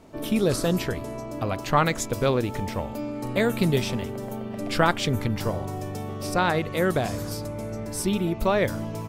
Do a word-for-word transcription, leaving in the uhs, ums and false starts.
keyless entry, electronic stability control, air conditioning, traction control, side airbags, C D player,